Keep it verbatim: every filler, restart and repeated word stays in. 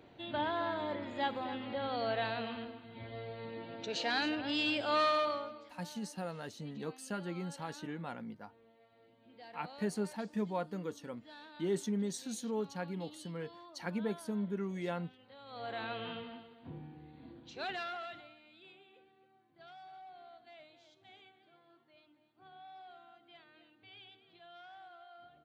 بر زبان دارم چو شمعی 다시 살아나신 역사적인 사실을 말합니다. 앞에서 살펴보았던 것처럼 예수님이 스스로 자기 목숨을 자기 백성들을 위한